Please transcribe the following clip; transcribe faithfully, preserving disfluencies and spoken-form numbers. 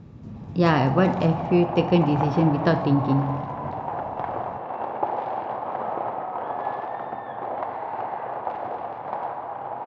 Yeah, what have you taken decision without thinking?